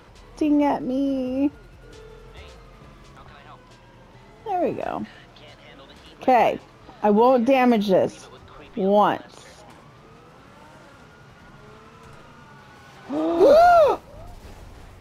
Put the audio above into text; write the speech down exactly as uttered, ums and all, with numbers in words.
Ding at me. There we go. Okay. I won't damage this. Once.